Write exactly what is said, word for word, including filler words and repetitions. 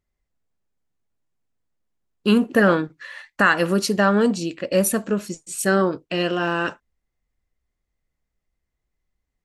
Então, tá, eu vou te dar uma dica. Essa profissão, ela